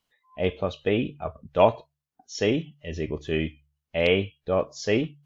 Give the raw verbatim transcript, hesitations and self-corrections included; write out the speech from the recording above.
A plus B dot C is equal to A dot C.